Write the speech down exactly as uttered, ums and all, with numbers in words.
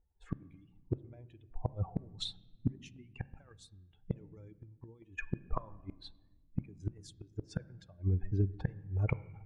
Three was mounted upon a horse, richly caparisoned in a robe embroidered with palm leaves, because this was the second time of his obtaining that honour.